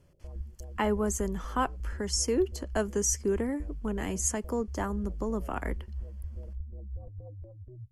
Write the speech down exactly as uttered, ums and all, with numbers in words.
I was in hot pursuit of the scooter when I cycled down the boulevard.